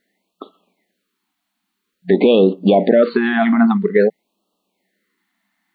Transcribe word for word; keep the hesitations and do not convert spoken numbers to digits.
¿De qué? ¿Ya probaste algunas hamburguesas?